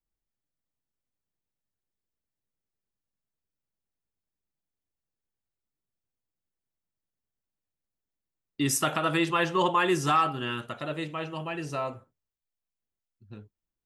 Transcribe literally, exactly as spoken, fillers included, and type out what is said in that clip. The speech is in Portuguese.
Isso está cada vez mais normalizado, né? Tá cada vez mais normalizado.